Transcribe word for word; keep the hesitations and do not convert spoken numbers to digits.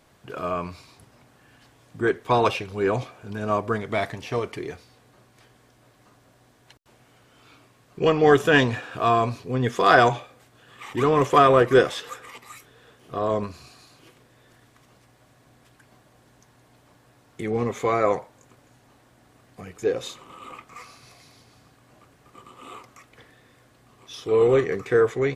um, grit polishing wheel, and then I'll bring it back and show it to you. One more thing, um, when you file, you don't want to file like this. Um, you want to file like this. Slowly and carefully.